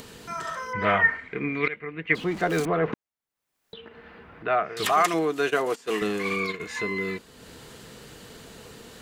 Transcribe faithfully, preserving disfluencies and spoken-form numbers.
Da. Îmi reproduce fui care zboară. Da, la anul deja o să-l să-l